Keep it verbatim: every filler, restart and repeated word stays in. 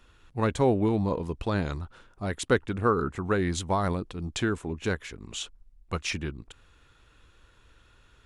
When I told Wilma of the plan, I expected her to raise violent and tearful objections, but she didn't.